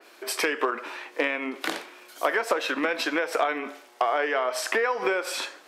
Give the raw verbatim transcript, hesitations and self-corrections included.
It's tapered, and I guess I should mention this. I'm I uh, scaled this